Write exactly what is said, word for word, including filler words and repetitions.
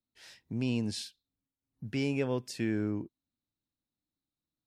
means being able to